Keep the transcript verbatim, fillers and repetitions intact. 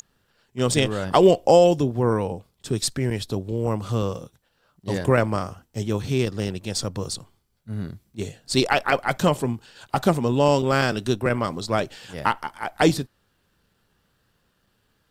You know what I'm saying? Right. I want all the world to experience the warm hug of yeah. grandma and your head laying against her bosom. Mm-hmm. Yeah. See, I, I I come from I come from a long line of good grandmamas. Like yeah. I, I I used to